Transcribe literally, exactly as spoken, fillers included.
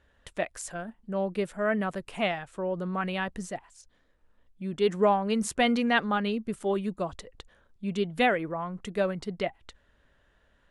to vex her, nor give her another care for all the money I possess. You did wrong in spending that money before you got it. You did very wrong to go into debt.